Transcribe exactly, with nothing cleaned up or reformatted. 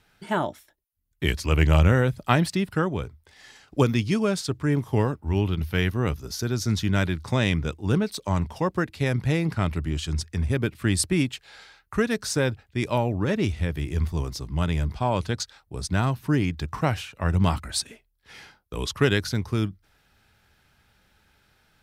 Health. It's Living on Earth. I'm Steve Curwood. When the U S Supreme Court ruled in favor of the Citizens United claim that limits on corporate campaign contributions inhibit free speech, critics said the already heavy influence of money in politics was now freed to crush our democracy. Those critics include